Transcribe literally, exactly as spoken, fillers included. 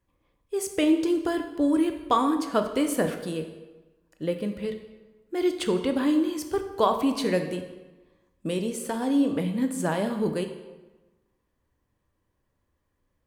اس painting پر پورے پانچ ہفتے صرف کیے، لیکن پھر میرے چھوٹے بھائی نے اس پر کافی چھڑک دی۔ میری ساری محنت ضائع ہو گئی۔